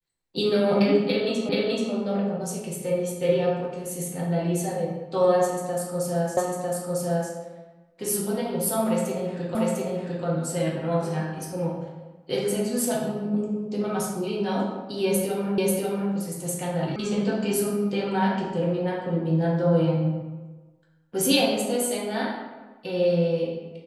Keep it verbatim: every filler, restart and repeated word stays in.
Y no, él, él mismo, él mismo no reconoce que esté en histeria porque se escandaliza de todas estas cosas, estas cosas que se supone que los hombres tienen que, hombres tienen que conocer, ¿no? O sea, es como el sexo es un, un tema masculino y este hombre, y este hombre pues está escandalizado. Y siento que es un tema que termina culminando en, pues sí, en esta escena. eh,